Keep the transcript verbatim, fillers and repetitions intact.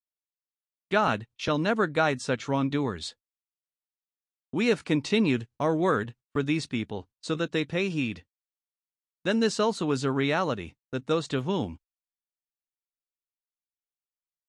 God shall never guide such wrongdoers. We have continued our word for these people, so that they pay heed. Then this also is a reality, that those to whom